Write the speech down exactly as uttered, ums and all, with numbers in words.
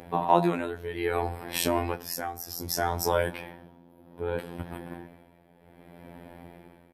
I'll do another video showing what the sound system sounds like, but